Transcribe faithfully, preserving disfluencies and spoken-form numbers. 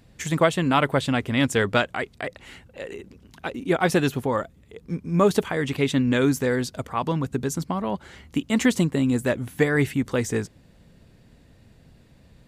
Interesting question. Not a question I can answer, but I, I, I, you know, I've said this before. Most of higher education knows there's a problem with the business model. The interesting thing is that very few places